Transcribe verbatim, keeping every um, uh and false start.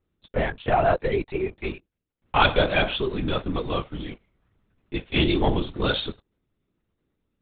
Spam shout out to A T and T. I've got absolutely nothing but love for you. If anyone was blessed